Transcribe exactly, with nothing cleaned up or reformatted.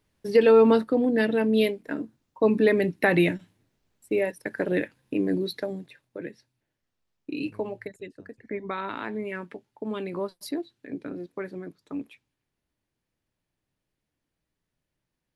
Yo lo veo más como una herramienta complementaria, sí, a esta carrera y me gusta mucho por eso. Y como que siento que Interesante. también va alineado un poco como a negocios, entonces por eso me gusta mucho.